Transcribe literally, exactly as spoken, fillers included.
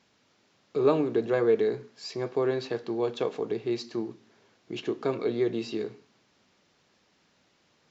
along with the dry weather Singaporeans have to watch out for the haze too which could come earlier this year